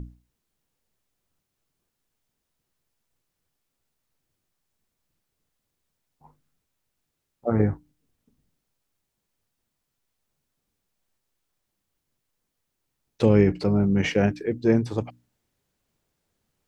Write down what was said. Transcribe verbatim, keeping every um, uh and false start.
ايوه. طيب تمام ماشي، يعني ابدأ انت طب.